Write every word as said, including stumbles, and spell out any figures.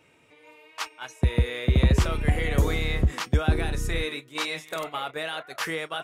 I said, yeah, Soaker here to win. Do I gotta say it again? Stole my bet out the crib. I